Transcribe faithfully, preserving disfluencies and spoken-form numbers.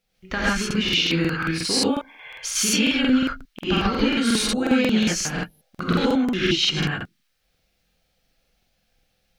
Та слышащая крыльцо северных и покой сухое место, к дому женщина.